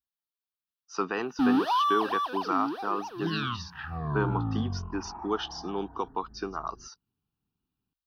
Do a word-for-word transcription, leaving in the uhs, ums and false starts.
Savens vegna stuiu refusar tals giavischs per motivs dils cuosts nunproporziunals.